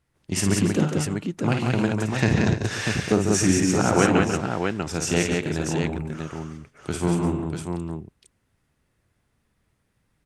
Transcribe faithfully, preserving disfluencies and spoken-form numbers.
Y se me quita, y se me quita, mágicamente. Entonces sí, sí, ah, bueno, bueno, ah, bueno. O sea, sí hay que tener un, pues un, pues un,